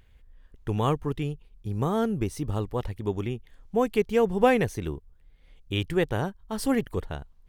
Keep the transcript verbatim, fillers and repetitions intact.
তোমাৰ প্ৰতি ইমান বেছি ভালপোৱা থাকিব বুলি মই কেতিয়াও ভবাই নাছিলো। এইটো এটা আচৰিত কথা।